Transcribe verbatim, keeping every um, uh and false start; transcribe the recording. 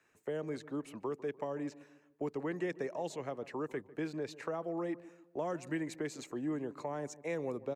families, groups, and birthday parties. With the Wingate, they also have a terrific business travel rate, large meeting spaces for you and your clients, and one of the best